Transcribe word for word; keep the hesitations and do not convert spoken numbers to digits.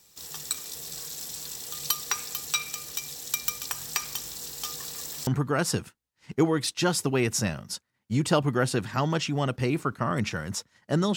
From Progressive. It works just the way it sounds. You tell Progressive how much you want to pay for car insurance, and they'll